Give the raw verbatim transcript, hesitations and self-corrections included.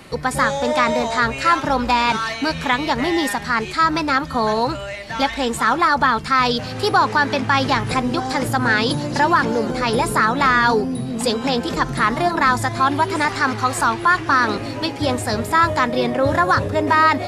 อุปสรรคเป็นการเดินทางข้ามพรมแดนเมื่อครั้งยังไม่มีสะพานข้ามแม่น้ำโขงและเพลงสาวลาวบ่าวไทยที่บอกความเป็นไปอย่างทันยุคทันสมัยระหว่างหนุ่มไทยและสาวลาวเสียงเพลงที่ขับขานเรื่องราวสะท้อนวัฒนธรรมของสองฝากฝั่งไม่เพียงเสริมสร้างการเรียนรู้ระหว่างเพื่อนบ้าน